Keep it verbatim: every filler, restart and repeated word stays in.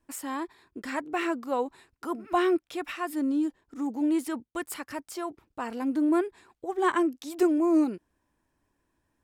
बासआ घाट बाहागोआव गोबां खेब हाजोनि रुगुंनि जोबोद साखाथियाव बारलांदोंमोन, अब्ला आं गिदोंमोन।